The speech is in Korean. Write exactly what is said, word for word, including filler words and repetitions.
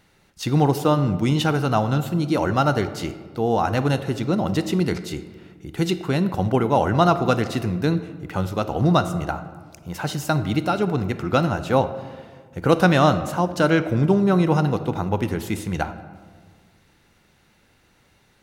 지금으로선 무인샵에서 나오는 순이익이 얼마나 될지, 또 아내분의 퇴직은 언제쯤이 될지, 퇴직 후엔 건보료가 얼마나 부과될지 등등 변수가 너무 많습니다. 사실상 미리 따져보는 게 불가능하죠. 그렇다면 사업자를 공동명의로 하는 것도 방법이 될 수 있습니다.